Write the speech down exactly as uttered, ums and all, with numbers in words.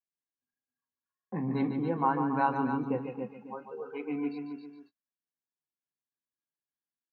In dem ehemaligen Gasolinfeld wird heute regelmäßig